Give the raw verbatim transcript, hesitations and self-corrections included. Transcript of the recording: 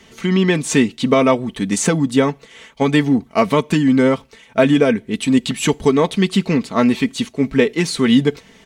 Fluminense qui barre la route des Saoudiens. Rendez-vous à vingt et une heures. Al Hilal est une équipe surprenante mais qui compte un effectif complet et solide.